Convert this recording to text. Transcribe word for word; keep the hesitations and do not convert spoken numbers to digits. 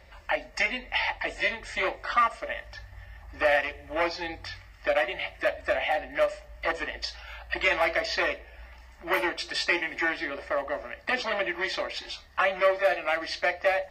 I didn't, I didn't feel confident that it wasn't, that I didn't, that, that I had enough evidence. Again, like I said, whether it's the state of New Jersey or the federal government, there's limited resources. I know that and I respect that.